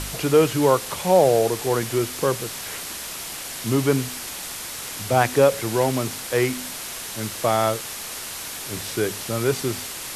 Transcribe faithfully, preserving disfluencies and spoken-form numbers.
to those who are called according to his purpose. Moving back up to Romans eight and five and six. Now this is